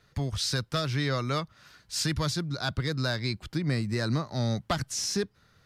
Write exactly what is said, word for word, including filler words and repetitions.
pour cet A G A-là. C'est possible après de la réécouter, mais idéalement, on participe